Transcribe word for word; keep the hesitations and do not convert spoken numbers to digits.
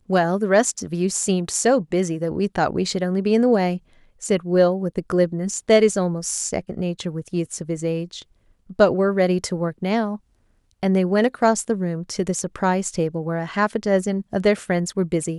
Well, the rest of you seemed so busy that we thought we should only be in the way, said Will with a glibness that is almost second nature with youths of his age. But we're ready to work now. And they went across the room to the surprise table where a half a dozen of their friends were busy.